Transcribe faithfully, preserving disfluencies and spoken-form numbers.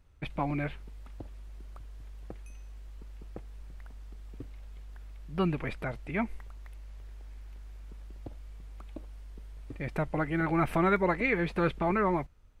Spawner. ¿Dónde puede estar, tío? Tiene que estar por aquí en alguna zona de por aquí. He visto el spawner, vamos.